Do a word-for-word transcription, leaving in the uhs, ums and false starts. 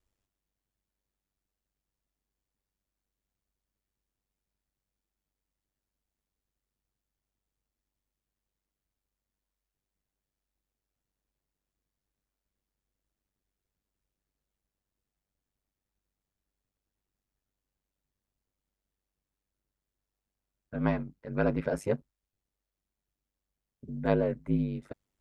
تمام. البلد دي في آسيا؟ البلد دي في